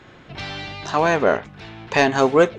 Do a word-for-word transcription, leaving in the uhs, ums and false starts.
However, Penn Hogrick